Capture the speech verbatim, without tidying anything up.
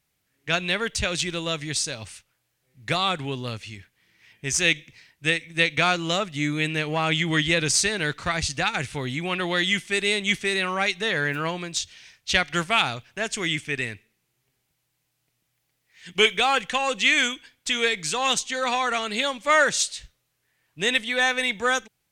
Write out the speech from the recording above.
God never tells you to love yourself. God will love you. It said that, that God loved you and that while you were yet a sinner, Christ died for you. You wonder where you fit in? You fit in right there in Romans chapter five. That's where you fit in. But God called you to exhaust your heart on Him first. And then if you have any breath